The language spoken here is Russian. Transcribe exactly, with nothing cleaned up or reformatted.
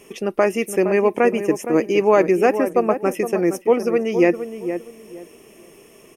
позиции моего правительства и его обязательствам относительно использования ядерной